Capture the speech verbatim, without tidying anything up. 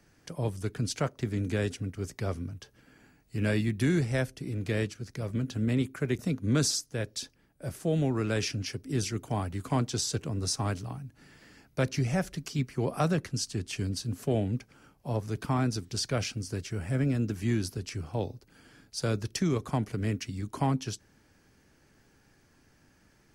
of the constructive engagement with government. You know, you do have to engage with government, and many critics think miss that a formal relationship is required. You can't just sit on the sideline. But you have to keep your other constituents informed of the kinds of discussions that you're having and the views that you hold. So the two are complementary. You can't just